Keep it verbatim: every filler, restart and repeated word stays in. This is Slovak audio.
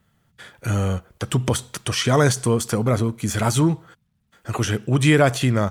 tá tuposť, to šialenstvo z tej obrazovky zrazu akože udiera ti na